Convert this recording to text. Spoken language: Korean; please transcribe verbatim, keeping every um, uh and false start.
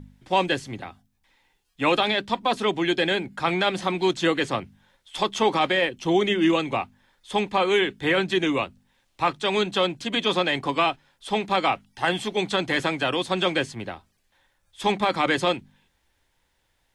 포함됐습니다. 여당의 텃밭으로 분류되는 강남 삼 구 지역에선 서초갑의 조은희 의원과 송파을 배현진 의원, 박정훈 전 티비조선 앵커가 송파갑 단수공천 대상자로 선정됐습니다. 송파갑에선